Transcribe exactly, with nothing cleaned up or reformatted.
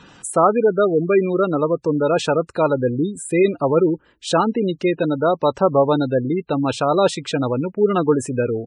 ಸಾವಿರದ ಒಂಬೈನೂರ ನಲವತ್ತೊಂದರ ಶರತ್ಕಾಲದಲ್ಲಿ ಸೇನ್ ಅವರು ಶಾಂತಿನಿಕೇತನದ ಪಥ ಭವನದಲ್ಲಿ ತಮ್ಮ ಶಾಲಾ ಶಿಕ್ಷಣವನ್ನು ಪೂರ್ಣಗೊಳಿಸಿದರು.